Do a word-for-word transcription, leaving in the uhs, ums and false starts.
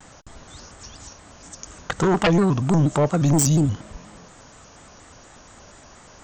Кто поет бум папа бензин?